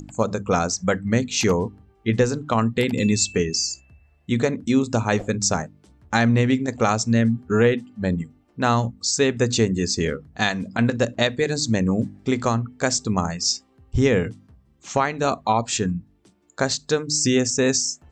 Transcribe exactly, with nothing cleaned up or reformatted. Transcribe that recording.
for the class, but make sure it doesn't contain any space. You can use the hyphen sign. I am naming the class name Red Menu. Now save the changes here, and under the appearance menu, click on Customize. Here, find the option Custom C S S